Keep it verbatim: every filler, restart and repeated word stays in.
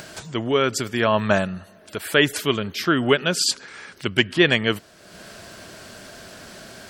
the words of the Amen, the faithful and true witness, the beginning of